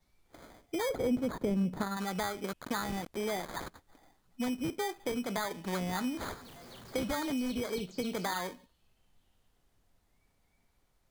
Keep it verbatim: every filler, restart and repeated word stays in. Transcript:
Not interesting, Tom, about your client is, when people think about brands, they don't immediately think about